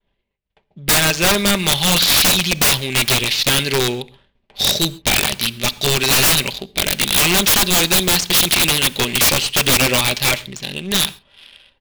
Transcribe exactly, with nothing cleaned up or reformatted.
به نظر من ماها خیلی بهونه گرفتن رو خوب بلدیم و قور زدن رو خوب بلدیم. الان شاید وارد این بحث بشین که این اون گلنشاست تو داره راحت حرف میزنه. نه،